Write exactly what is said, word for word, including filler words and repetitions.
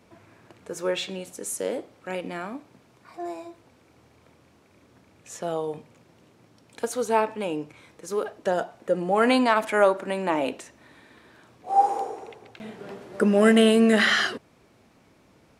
That's where she needs to sit right now. Hello. So that's what's happening. This is what the the morning after opening night. Good morning.